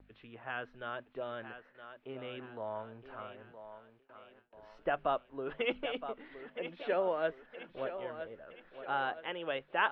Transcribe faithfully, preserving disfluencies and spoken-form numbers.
which he has not done in a long time. Step up, Louis, and show us what you're made of. Uh, anyway, that